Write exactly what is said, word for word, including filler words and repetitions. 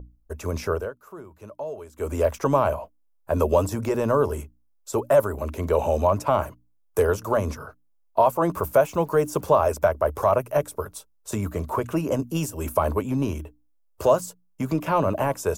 to ensure their crew can always go the extra mile, and the ones who get in early so everyone can go home on time. There's Grainger, offering professional-grade supplies backed by product experts so you can quickly and easily find what you need. Plus, you can count on access